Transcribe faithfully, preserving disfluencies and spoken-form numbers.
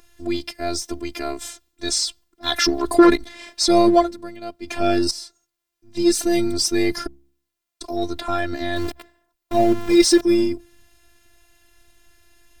week as the week of this actual recording. So I wanted to bring it up because these things, they occur all the time, and I'll basically